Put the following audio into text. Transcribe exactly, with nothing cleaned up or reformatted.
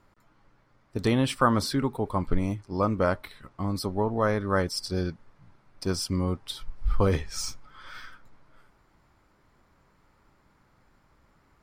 The Danish pharmaceutical company Lundbeck owns the worldwide rights to desmoteplase.